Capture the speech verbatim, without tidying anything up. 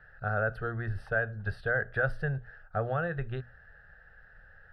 uh, that's where we decided to start. Justin, I wanted to get